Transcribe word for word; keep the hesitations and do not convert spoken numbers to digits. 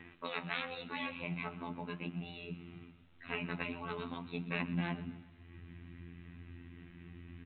ปกตินี้ก็ยังเห็นทำตัวปกติดีใครจะไปรู้ล่ะว่าเขาคิดแบบนั้น